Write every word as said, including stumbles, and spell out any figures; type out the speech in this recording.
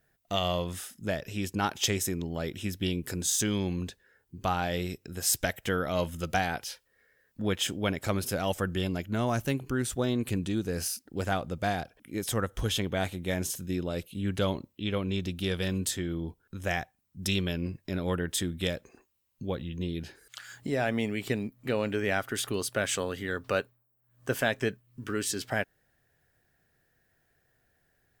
of that he's not chasing the light. He's being consumed by the specter of the bat, which when it comes to Alfred being like, no, I think Bruce Wayne can do this without the bat, it's sort of pushing back against the, like, you don't, you don't need to give in to that demon in order to get what you need. Yeah. I mean, we can go into the after school special here, but the fact that Bruce is practicing